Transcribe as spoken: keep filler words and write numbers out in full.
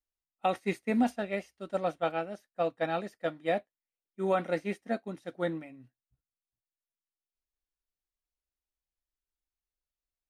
El sistema segueix totes les vegades que el canal és canviat i ho enregistra conseqüentment.